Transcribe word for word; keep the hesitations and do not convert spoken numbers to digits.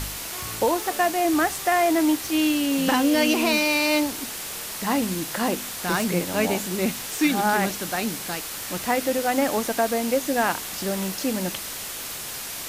大阪弁マスターへの道番外編だいにかいですけれども、だいにかいですね。ついに来ました、はい、だいにかい。もうタイトルがね大阪弁ですが、シドニーチームの